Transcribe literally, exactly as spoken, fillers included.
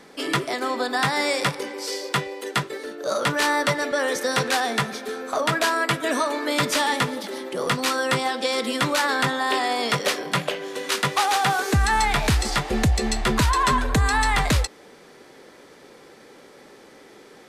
And overnight, arrive in a burst of light. Hold on, you can hold me tight. Don't worry, I'll get you out alive. All night, all night.